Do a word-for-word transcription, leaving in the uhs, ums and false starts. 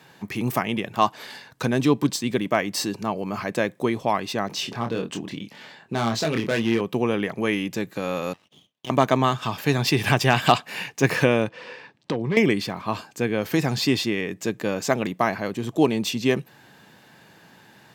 频繁一点哈，可能就不止一个礼拜一次。那我们还在规划一下其他的主题。那上个礼拜也有多了两位这个干爸干妈，好，非常谢谢大家哈，这个抖内了一下哈，这个非常谢谢这个上个礼拜，还有就是过年期间。